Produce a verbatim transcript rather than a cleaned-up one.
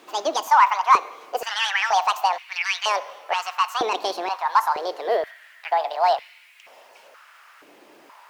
And they do get sore from the drug. This is an area where it only affects them when they're lying down, whereas if that same medication went into a muscle, they need to move, they're going to be lame.